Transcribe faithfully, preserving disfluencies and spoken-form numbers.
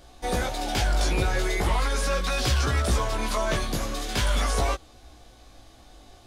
Tonight we gonna set the streets on fire.